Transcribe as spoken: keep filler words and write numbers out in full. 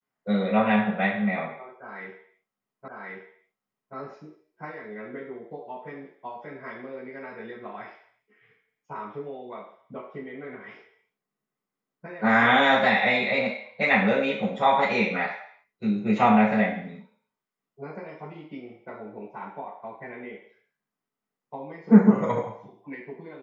เออแล้วงานผมได้ทุกแนวเลยเข้าใจเข้าใจถ้าถ้าอย่างนั้นไปดูพวกออฟเพนออฟเฟนไฮเมอร์นี่ก็น่าจะเรียบร้อยสามชั่วโมงแบบด็อกิเมนต์หน่อยๆถ้าอย่างอ่านั้นก็แต่ไอไอไอหนังเรื่องนี้ผมชอบพระเอกนะคือคือชอบนักแสดงคนนี้นักแสดงเขาดีจริงแต่ผมสงสารฟอร์ดเขาแค่นั้นเองเขาไม่สมบูรณ์ในทุกเรื่อง